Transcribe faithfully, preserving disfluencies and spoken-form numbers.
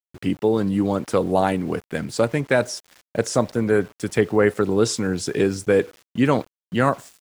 people and you want to align with them. So I think that's that's something to to take away for the listeners, is that you don't you aren't